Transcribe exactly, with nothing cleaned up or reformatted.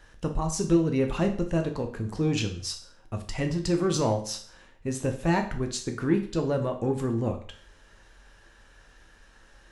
The possibility of hypothetical conclusions, of tentative results, is the fact which the Greek dilemma overlooked.